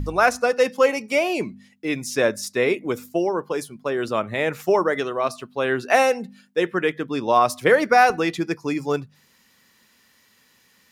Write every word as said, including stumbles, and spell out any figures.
And last night they played a game in said state with four replacement players on hand, four regular roster players, and they predictably lost very badly to the Cleveland